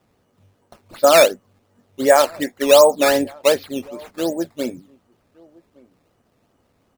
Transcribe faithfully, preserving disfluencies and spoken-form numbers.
So, he asked if the old man's blessings were still with him.